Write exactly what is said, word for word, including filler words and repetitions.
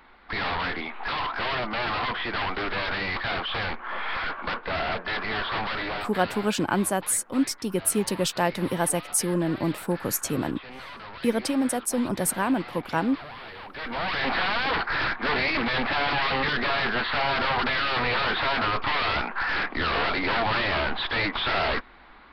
Be already. Oh, go ahead, man. I hope she don't do that anytime soon. But uh, I did hear somebody. Kuratorischen Ansatz und die gezielte Gestaltung ihrer Sektionen und Fokusthemen. Ihre Themensetzung und das Rahmenprogramm. Good morning, Tom. Good evening, Tom, on your guys' side over there on the other side of the pond. You're already over in stateside.